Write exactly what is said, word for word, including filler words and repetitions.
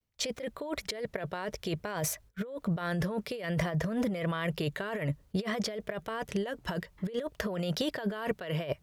चित्रकूट जलप्रपात के पास रोक बांधों के अंधाधुंध निर्माण के कारण यह जलप्रपात लगभग विलुप्त होने की कगार पर है।